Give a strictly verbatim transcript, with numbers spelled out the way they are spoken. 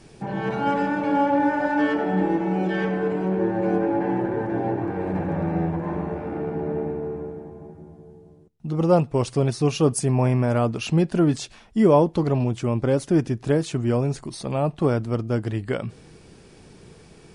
Dobar dan, poštovani slušalci, moje ime je Radoš Mitrović i u autogramu ću vam predstaviti treću violinsku sonatu Edvarda Griga.